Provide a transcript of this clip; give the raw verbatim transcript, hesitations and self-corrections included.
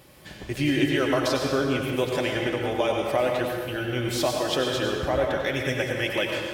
If, you, if you're a Mark Zuckerberg, you've built kind of your minimal viable product, your, your new software service, your product, or anything that can make like